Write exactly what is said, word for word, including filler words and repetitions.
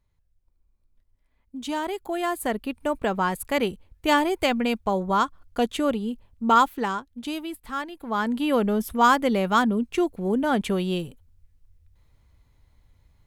જ્યારે કોઈ આ સર્કિટનો પ્રવાસ કરે ત્યારે તેમણે પૌઆ, કચોરી, બાફલા જેવી સ્થાનિક વાનગીઓનો સ્વાદ લેવાનું ચૂકવું ન જોઈએ.